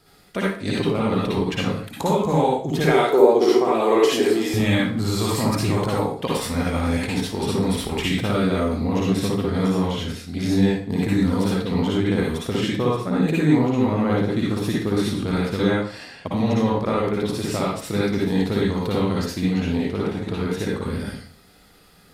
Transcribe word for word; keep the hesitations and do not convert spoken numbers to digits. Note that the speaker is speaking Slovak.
tak je to práve na toho určené. Koľko učenákov alebo županov ročne zmizne zo slovenských hotelov? To sa nedá nejakým spôsobom spočítať a možno by som to nazval, že zmizne. Niekedy naozaj to môže byť aj ostrčitosť a niekedy možno máme aj takých hostí, ktorí sú zberatelia. A možno práve preto ste sa stretli v niektorých hoteloch aj s tým, že niektoré takéto veci ako je